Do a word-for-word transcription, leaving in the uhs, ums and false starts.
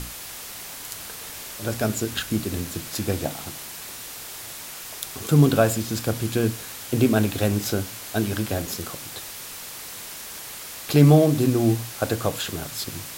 Das Ganze spielt in den siebziger Jahren. fünfunddreißigstes Kapitel, in dem eine Grenze an ihre Grenzen kommt. Clément Deneau hatte Kopfschmerzen.